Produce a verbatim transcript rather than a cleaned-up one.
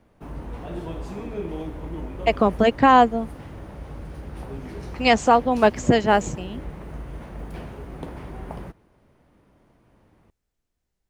É complicado. Conhece alguma que seja assim?